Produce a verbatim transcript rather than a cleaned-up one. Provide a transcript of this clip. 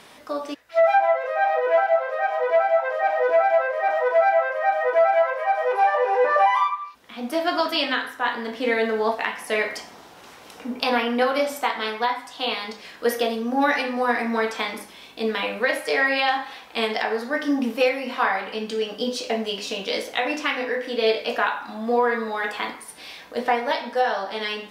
difficulty. I had difficulty in that spot in the Peter and the Wolf excerpt, and I noticed that my left hand was getting more and more and more tense in my wrist area, and I was working very hard in doing each of the exchanges. Every time it repeated, it got more and more tense. If I let go and I